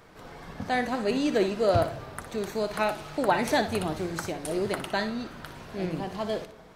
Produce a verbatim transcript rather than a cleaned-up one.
但是它唯一的一个就是说它不完善的地方就是显得有点单一。嗯，你看它的